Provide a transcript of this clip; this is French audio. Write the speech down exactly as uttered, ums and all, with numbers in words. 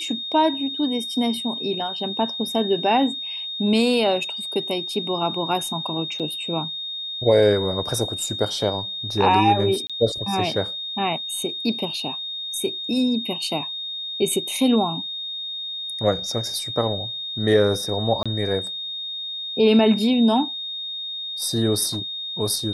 Je suis pas du tout destination île, hein. J'aime pas trop ça de base, mais euh, je trouve que Tahiti, Bora Bora, c'est encore autre chose, tu vois. Ouais, ouais, après ça coûte super cher hein, d'y aller, Ah même si oui, je crois que c'est ouais, cher. ouais, c'est hyper cher. C'est hyper cher. Et c'est très loin. Ouais, c'est vrai que c'est super loin. Mais euh, c'est vraiment un de mes rêves. Et les Maldives, non? Si, aussi. Aussi,